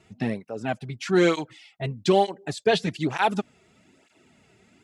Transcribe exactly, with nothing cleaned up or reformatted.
thing. It doesn't have to be true. And don't, especially if you have the